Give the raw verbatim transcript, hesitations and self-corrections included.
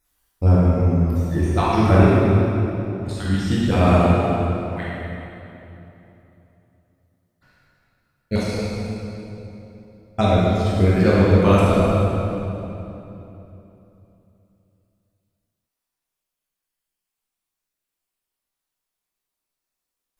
Hem, c'est Stardew Valley. Celui-ci qui a oui. Bien sûr. Ah d'accord, si tu connais déjà donc il y a pas la star.